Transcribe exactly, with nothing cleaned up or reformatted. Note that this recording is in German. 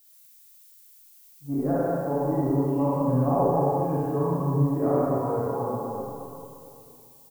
Die ersten Torpedos schossen genau auf die Richtung, in die sie abgefeuert worden sind.